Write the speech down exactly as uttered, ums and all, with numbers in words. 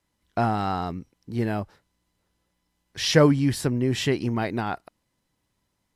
um, you know, show you some new shit you might not